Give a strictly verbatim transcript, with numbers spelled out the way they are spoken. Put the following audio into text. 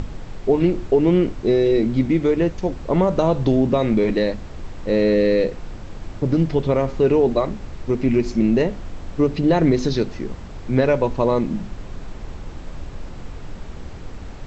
Onun onun e, gibi böyle çok ama daha doğudan böyle e, kadın fotoğrafları olan profil resminde profiller mesaj atıyor. Merhaba falan